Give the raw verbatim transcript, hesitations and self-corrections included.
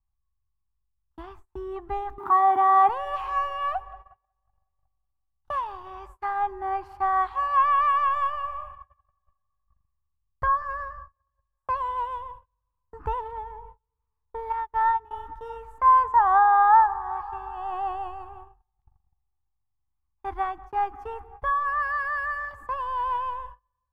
कैसी बेकरारी है, कैसा नशा है, तुमसे दिल लगाने की सजा है। राजा जी तुम